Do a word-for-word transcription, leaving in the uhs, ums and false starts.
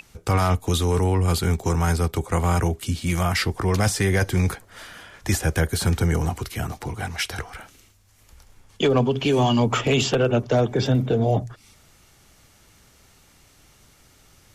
találkozóról, az önkormányzatokra váró kihívásokról beszélgetünk. Tisztelettel köszöntöm, jó napot kívánok, polgármester úr! Jó napot kívánok, és szeretettel köszöntöm a